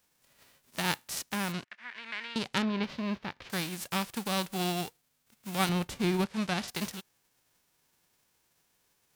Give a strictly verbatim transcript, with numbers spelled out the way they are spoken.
that um, apparently many ammunition factories after World War One or Two were converted into